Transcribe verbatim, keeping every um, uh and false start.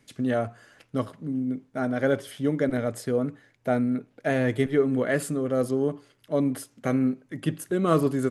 ich bin ja noch in einer relativ jungen Generation, dann äh, gehen wir irgendwo essen oder so und dann gibt's immer so diese